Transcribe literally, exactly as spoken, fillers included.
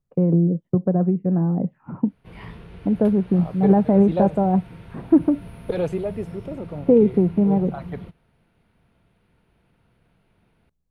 él es súper aficionado a eso. Entonces sí, Ah, me pero, las he pero sí visto las, todas. pero sí las disfrutas o como Sí, que, sí, sí me o, gusta. ¿a qué,